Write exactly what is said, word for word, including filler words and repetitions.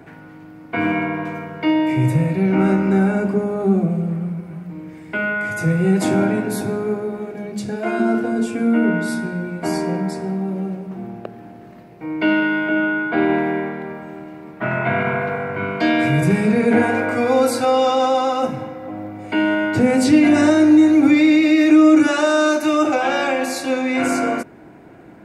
그대를 만나고 그대의 저린 손을 잡아줄 수 있어서 그대를 안고서 되지 않는 위로라도 할 수 있어서